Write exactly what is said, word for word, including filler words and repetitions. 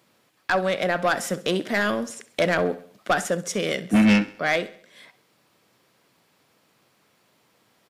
I went and I bought some eight pounds and I bought some tens, mm-hmm. right?